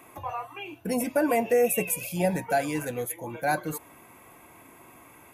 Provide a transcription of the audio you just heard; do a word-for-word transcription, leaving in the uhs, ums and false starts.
Principalmente se exigían detalles de los contratos